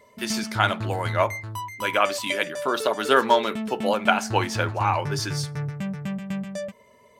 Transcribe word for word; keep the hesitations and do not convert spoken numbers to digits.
this is kind of blowing up? Like, obviously, you had your first stop. Was there a moment in football and basketball you said, wow, this is